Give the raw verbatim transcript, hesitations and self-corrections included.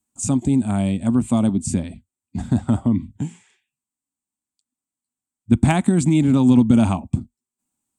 something I ever thought I would say. um, the Packers needed a little bit of help.